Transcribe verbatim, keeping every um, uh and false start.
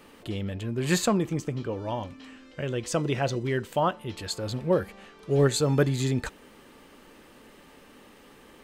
game engine. There's just so many things that can go wrong, right? Like somebody has a weird font, it just doesn't work. Or somebody's using